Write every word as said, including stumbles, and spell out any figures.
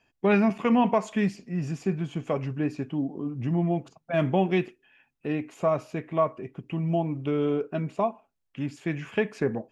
Pour les instruments, parce qu'ils ils essaient de se faire du blé, c'est tout. Euh, Du moment que ça fait un bon rythme et que ça s'éclate et que tout le monde euh, aime ça, qu'il se fait du fric, c'est bon.